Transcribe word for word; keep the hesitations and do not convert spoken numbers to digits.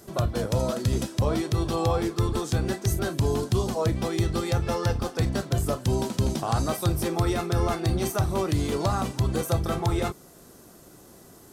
Бабі Голі, ой, дуду, ой, дуду, женитись не буду. Ой, поїду я далеко, та й тебе забуду. А на сонці моя мила нині загоріла. Буде завтра моя